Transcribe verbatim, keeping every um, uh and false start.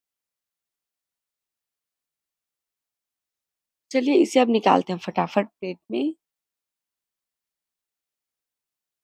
चलिए इसे अब निकालते हैं फटाफट प्लेट में।